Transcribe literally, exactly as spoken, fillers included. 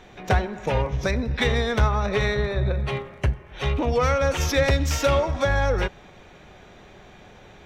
Time for thinking ahead. The world has changed so very